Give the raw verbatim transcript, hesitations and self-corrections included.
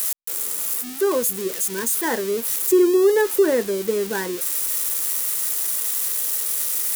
Dos días más tarde, firmó un acuerdo de varios